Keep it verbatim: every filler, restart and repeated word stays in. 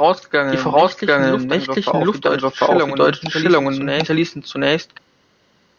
Die vorausgegangenen nächtlichen Luftangriffe auf die deutschen Stellungen zunächst